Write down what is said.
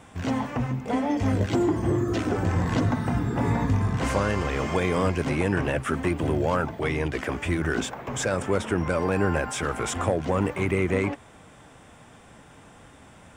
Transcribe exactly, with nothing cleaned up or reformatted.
Finally, a way onto the internet for people who aren't way into computers. Southwestern Bell Internet Service. Call one eight eight eight